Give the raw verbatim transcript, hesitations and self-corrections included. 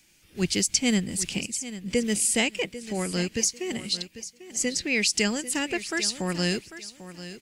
which is ten in this case. Then the second for loop is finished. Since we are still inside the first for loop,